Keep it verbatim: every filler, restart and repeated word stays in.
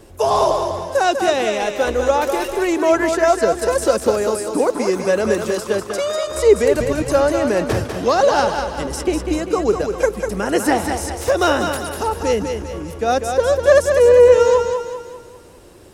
Okay, I found a rocket, three mortar shells, a Tesla coil, scorpion venom, and just a teensy bit of plutonium, and voila! An escape vehicle with the perfect amount of zazz. Come on, hop in. We've got stuff to steal.